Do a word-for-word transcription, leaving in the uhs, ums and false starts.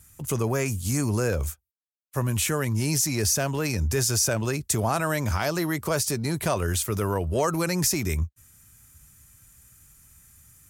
for the way you live. From ensuring easy assembly and disassembly to honoring highly requested new colors for their award-winning seating,